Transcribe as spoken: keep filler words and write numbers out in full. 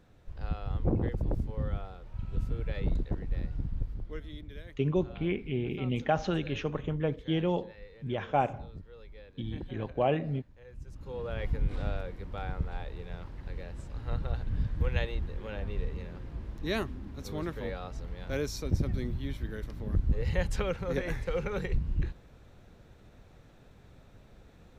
Uh, I'm grateful for uh, the food I eat every day. What have you eaten today? Tengo que, eh, en el caso de que yo, por ejemplo, quiero viajar, y, y lo cual me... It's just cool that I can uh, get by on that, you know, I guess. when I need when I need it, you know. Yeah, that's it wonderful. Pretty awesome, yeah. That is something you should be grateful for. Yeah, totally, yeah. totally.